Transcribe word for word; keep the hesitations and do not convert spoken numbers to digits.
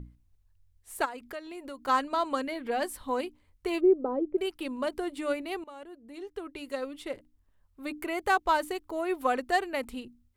સાઈકલની દુકાનમાં મને રસ હોય તેવી બાઈકની કિંમતો જોઈને મારું દિલ તૂટી ગયું છે. વિક્રેતા પાસે કોઈ વળતર નથી.